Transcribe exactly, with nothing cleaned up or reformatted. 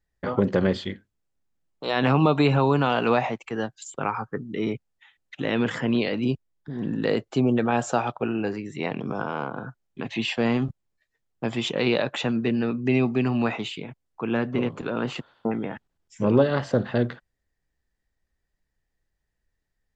وانت ماشي. يعني هما بيهونوا على الواحد كده في الصراحة في الإيه، في الأيام الخنيقة دي. التيم اللي معايا صراحة كله لذيذ يعني، ما ما فيش فاهم، ما فيش أي أكشن بين بيني وبينهم وحش يعني، كلها الدنيا آه. بتبقى ماشية تمام يعني الصراحة. والله احسن حاجة.